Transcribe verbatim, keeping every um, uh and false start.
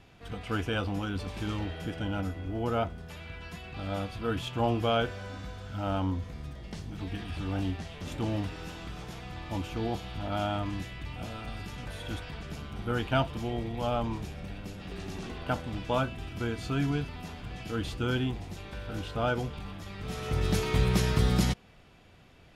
It's got three thousand litres of fuel, fifteen hundred of water. Uh, it's a very strong boat. Um, it'll get you through any storm on shore. Um, uh, it's just a very comfortable, um, comfortable boat to be at sea with. Very sturdy, very stable.